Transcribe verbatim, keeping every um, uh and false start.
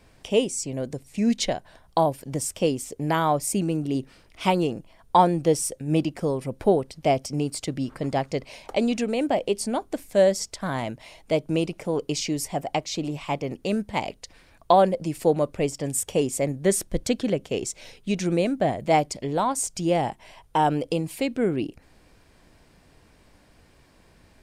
case, you know, the future of this case now seemingly hanging on this medical report that needs to be conducted. And you'd remember, it's not the first time that medical issues have actually had an impact on the former president's case. And this particular case, you'd remember that last year, um, in February,